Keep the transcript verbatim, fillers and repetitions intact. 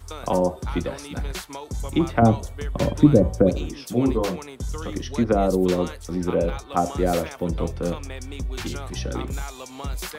a Fidesznek. Így hát a Fidesz-szel is módon csak is kizárólag az izrael párti álláspontot képviseli.